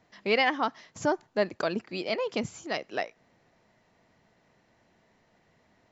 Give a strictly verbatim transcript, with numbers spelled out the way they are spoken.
okay then hor so the got liquid and then you can see like like